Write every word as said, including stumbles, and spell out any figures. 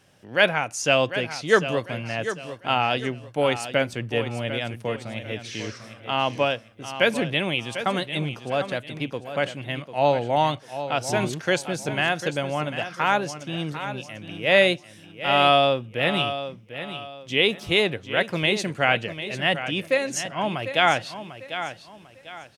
Red Hot Celtics, Red Hot your Celtics, Brooklyn Nets. Your, Brooklyn, uh, your boy Spencer uh, Dinwiddie unfortunately hit you. Uh, but Spencer Dinwiddie just coming in clutch after people question him all along. Uh, since Christmas, the Mavs have been one of the hottest teams in the N B A. Uh, Benny, uh, Benny, J. Kidd, Reclamation Project, and that defense. Oh my gosh! Oh my gosh! Oh my gosh!